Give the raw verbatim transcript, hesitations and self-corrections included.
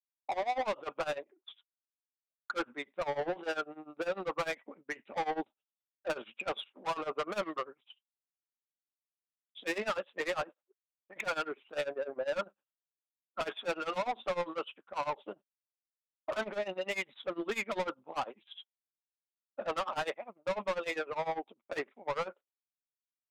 all of the banks could be told, and then the bank would be told as just one of the members. See, I see, I think I understand, young man. I said, and also, Mister Carlson, I'm going to need some legal advice, and I have no money at all to pay for it.